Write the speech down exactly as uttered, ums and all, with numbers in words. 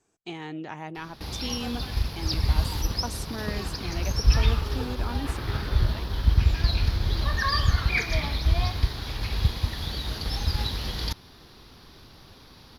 and I now have a team and thousands of customers, and I get to play with food on Instagram for a living.